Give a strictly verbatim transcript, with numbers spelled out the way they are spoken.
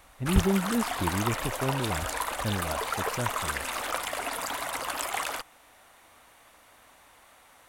and even this duty was performed less and less successfully.